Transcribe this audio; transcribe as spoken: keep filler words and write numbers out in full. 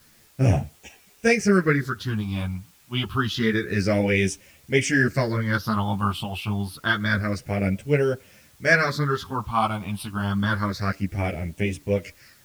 Uh, thanks everybody for tuning in. We appreciate it as always. Make sure you're following us on all of our socials at Madhouse Pod on Twitter, Madhouse underscore pod on Instagram, Madhouse Hockey Pod on Facebook.